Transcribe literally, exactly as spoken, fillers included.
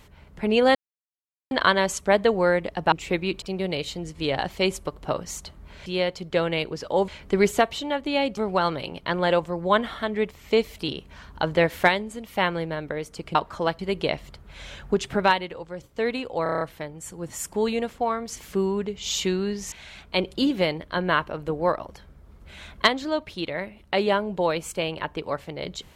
Pernilla and Anna spread the word about contributing donations via a Facebook post. The idea to donate was over. The reception of the idea was overwhelming and led over one hundred fifty of their friends and family members to collect the gift, which provided over thirty orphans with school uniforms, food, shoes, and even a map of the world. Angelo Peter, a young boy staying at the orphanage,